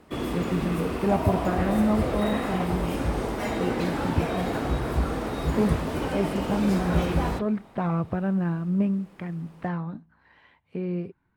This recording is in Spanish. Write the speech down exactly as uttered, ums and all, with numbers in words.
Que la portada era un autor eso también no lo soltaba para nada, me encantaba. Eh,